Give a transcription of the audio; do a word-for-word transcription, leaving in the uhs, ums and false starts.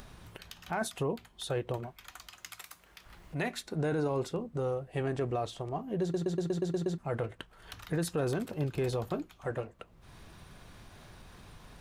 astrocytoma. Next, there is also the hemangioblastoma. It is adult. It is present in case of an adult.